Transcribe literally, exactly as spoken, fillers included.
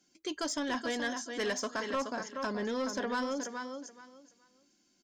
Son las venas de las hojas rojas, a menudo observados